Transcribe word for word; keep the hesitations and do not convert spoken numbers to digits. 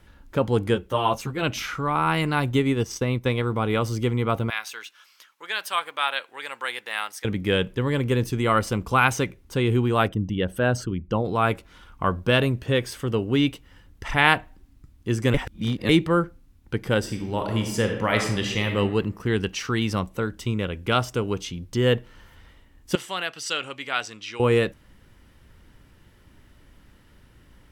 a couple of good thoughts. We're going to try and not give you the same thing everybody else is giving you about the Masters. We're going to talk about it. We're going to break it down. It's going to be good. Then we're going to get into the R S M Classic, tell you who we like in D F S, who we don't like, our betting picks for the week. Pat is going to eat paper because he he said Bryson DeChambeau wouldn't clear the trees on thirteen at Augusta, which he did. It's a fun episode. Hope you guys enjoy it.